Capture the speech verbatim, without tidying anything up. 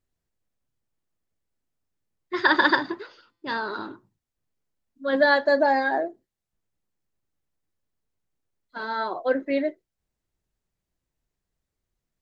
हाँ, मजा आता था यार। हाँ और फिर